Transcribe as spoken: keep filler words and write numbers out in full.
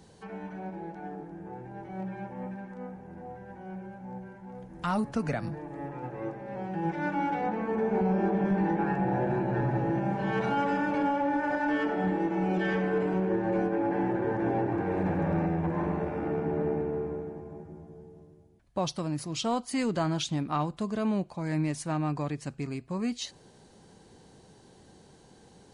Autogram. Poštovani slušaoci, u današnjem autogramu u kojem je s vama Gorica Pilipović